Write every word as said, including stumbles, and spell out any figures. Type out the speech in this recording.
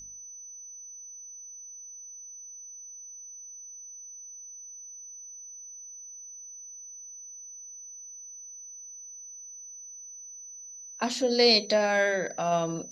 আসলে এটার